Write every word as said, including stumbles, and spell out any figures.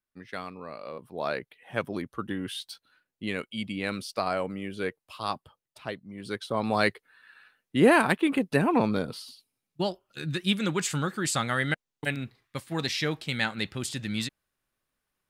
genre of like heavily produced, you know, E D M style music, pop type music. So I'm like, yeah, I can get down on this. Well, the, even the Witch from Mercury song, I remember when before the show came out and they posted the music